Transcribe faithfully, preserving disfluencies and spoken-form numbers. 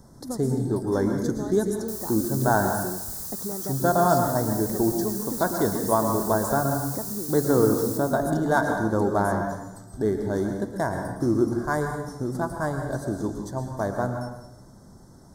Sinh được lấy trực tiếp từ thân bài. Chúng ta đã hoàn thành việc cấu trúc và phát triển toàn bộ bài văn. Bây giờ chúng ta lại đi lại từ đầu bài để thấy tất cả từ vựng hay, ngữ pháp hay đã sử dụng trong bài văn.